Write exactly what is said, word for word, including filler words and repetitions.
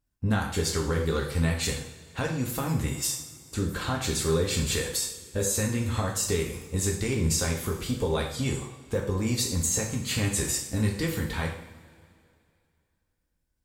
Not just a regular connection. How do you find these? Through conscious relationships. Ascending Hearts Dating is a dating site for people like you that believes in second chances and a different type